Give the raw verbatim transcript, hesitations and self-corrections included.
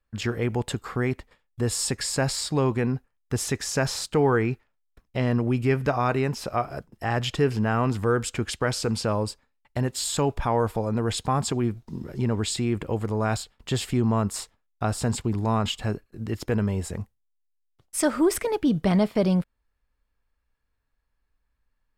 You're able to create this success slogan, the success story, and we give the audience uh, adjectives, nouns, verbs to express themselves. And it's so powerful. And the response that we've, you know, received over the last just few months uh, since we launched, has, it's been amazing. So who's going to be benefiting?